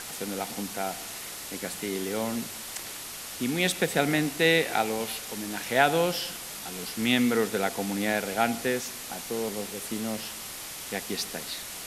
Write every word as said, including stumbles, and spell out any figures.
de la Junta de Castilla y León, y muy especialmente a los homenajeados, a los miembros de la comunidad de regantes, a todos los vecinos que aquí estáis.